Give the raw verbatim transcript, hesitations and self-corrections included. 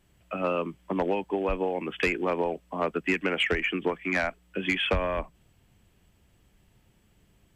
um, on the local level, on the state level, uh, that the administration's looking at. As you saw